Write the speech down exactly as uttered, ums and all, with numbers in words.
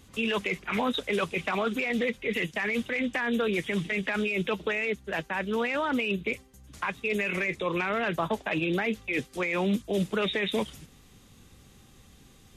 y lo que estamos lo que estamos viendo es que se están enfrentando y ese enfrentamiento puede desplazar nuevamente a quienes retornaron al Bajo Calima y que fue un, un proceso